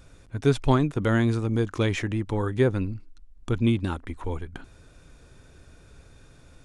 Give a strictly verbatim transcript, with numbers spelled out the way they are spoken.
At this point, the bearings of the mid-glacier depot are given, but need not be quoted.